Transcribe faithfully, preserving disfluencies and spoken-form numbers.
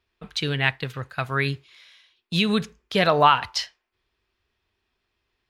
to an active recovery, you would get a lot.